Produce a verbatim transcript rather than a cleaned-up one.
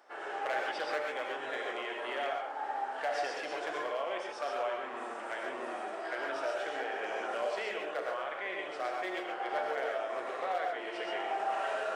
franquicia prácticamente con identidad casi al cien por ciento cordobeses, salvo algún, algún, alguna excepción de, de, de Mendocino, un catamarqueño, un salteño, pero que ya juega en otro rugby, yo sé que